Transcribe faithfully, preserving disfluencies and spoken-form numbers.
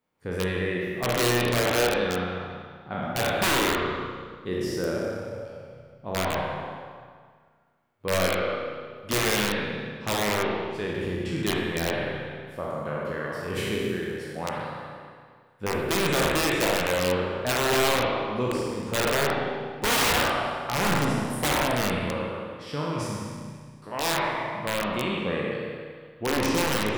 because they, they updated quite a bit, and I'm, I'm sure it's uh, a lot. But given how long, say, it became too different, I fucking don't care, I'll say it's at this point. The things I think that though, everyone looks incredible. I want to see fucking gameplay. Show me some god gameplay. What you're showing